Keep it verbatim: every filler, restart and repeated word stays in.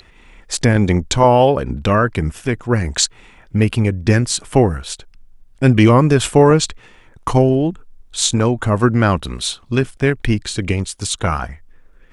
standing tall and dark in thick ranks, making a dense forest. And beyond this forest, cold, snow-covered mountains lift their peaks against the sky.